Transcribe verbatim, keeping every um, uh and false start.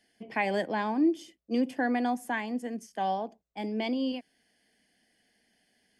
pilot lounge, new terminal signs installed, and many